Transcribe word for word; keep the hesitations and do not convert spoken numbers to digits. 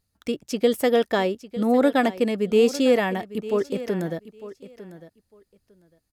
ചികിത്സകൾക്കായി നൂറുകണക്കിന് വിദേശീയരാണ് ഇപ്പോൾ എത്തുന്നത്